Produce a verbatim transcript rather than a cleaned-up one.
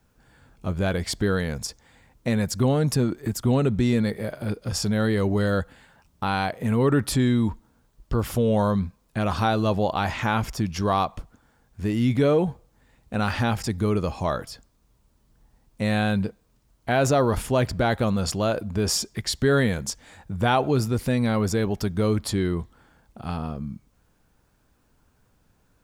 of that experience. And it's going to it's going to be in a, a scenario where I, in order to perform at a high level, I have to drop the ego and I have to go to the heart. And as I reflect back on this le- this experience, that was the thing I was able to go to um,